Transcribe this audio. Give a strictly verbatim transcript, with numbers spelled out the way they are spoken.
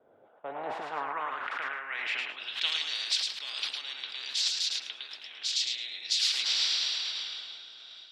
And this is a rather clever arrangement with a dinette.